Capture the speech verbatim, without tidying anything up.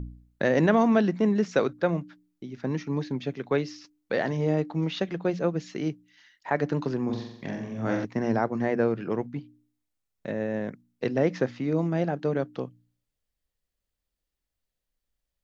آه، انما هما الاتنين لسه قدامهم يفنشوا الموسم بشكل كويس. يعني هي هيكون مش شكل كويس قوي، بس ايه، حاجه تنقذ الموسم. يعني هو الاتنين هيلعبوا نهائي دوري الاوروبي. آه، اللي هيكسب فيهم هيلعب دوري ابطال.